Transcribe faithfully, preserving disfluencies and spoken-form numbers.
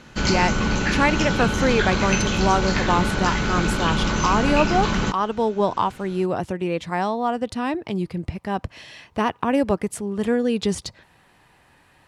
yet, try to get it for free by going to vlogwithaboss.com slash audiobook. Audible will offer you a thirty-day trial a lot of the time, and you can pick up that audiobook. It's literally just